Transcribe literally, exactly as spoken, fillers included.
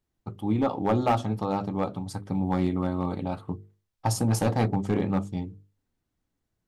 طويلة، ولا عشان انت ضيعت الوقت ومسكت الموبايل و و إلى آخره؟ حاسس إن ساعتها هيكون فرق enough يعني.